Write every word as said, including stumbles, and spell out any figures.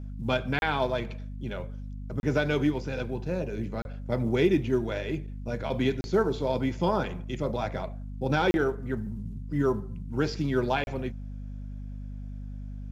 But now, like, you know, because I know people say that, well, Ted, if, I, if I'm weighted your way, like I'll be at the service, so I'll be fine if I black out. Well, now you're you're you're risking your life on the